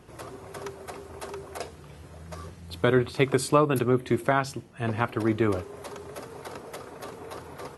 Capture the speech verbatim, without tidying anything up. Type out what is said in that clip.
It's better to take this slow than to move too fast and have to redo it.